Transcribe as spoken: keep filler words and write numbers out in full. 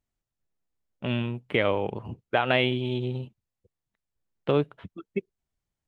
Ừm, kiểu dạo này tôi